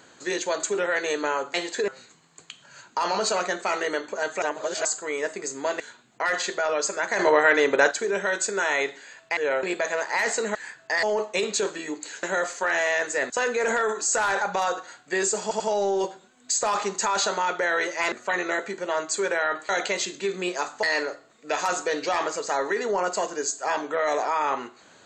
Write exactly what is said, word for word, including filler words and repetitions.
V H one Twitter her name out. And she Twitter. Um, I'm gonna show I can find her name and fly on the screen. I think it's Monday Archibald or something. I can't remember her name, but I tweeted her tonight and me back and I'm asking her own interview with her friends and so I can get her side about this whole stalking Tasha Marberry and finding her people on Twitter. Or can she give me a phone and the husband drama stuff? So I really want to talk to this um girl um.